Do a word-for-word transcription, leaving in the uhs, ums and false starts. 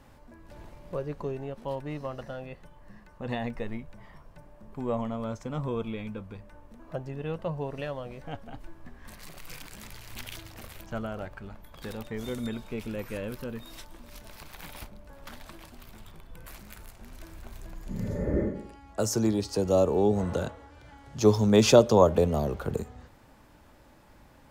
भाजी कोई नहीं आपां भी वंड दांगे पर ऐ करी भूआ होना वास्ते ना होर ले आई डब्बे। हाँ जी वीरे वो तो होर लियावांगे। चल आ रख ला तेरा फेवरेट मिल्क केक लेके आए बेचारे। असली रिश्तेदार वो हुंदा है जो हमेशा तुहाडे नाल खड़े।